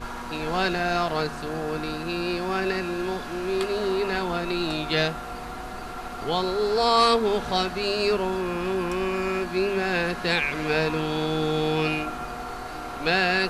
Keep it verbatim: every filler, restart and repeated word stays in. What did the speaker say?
ولا رسوله ولا المؤمنين وليا والله خبير بما تعملون. ما